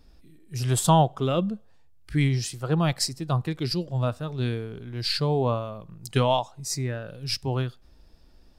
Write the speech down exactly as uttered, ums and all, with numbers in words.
je le sens au club. Puis je suis vraiment excité. Dans quelques jours, on va faire le, le show euh, dehors, ici, euh, Juste pour rire.